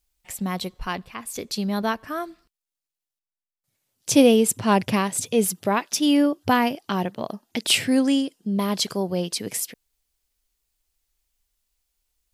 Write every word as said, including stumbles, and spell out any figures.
magicpodcast at gmail dot com. Today's podcast is brought to you by Audible, a truly magical way to experience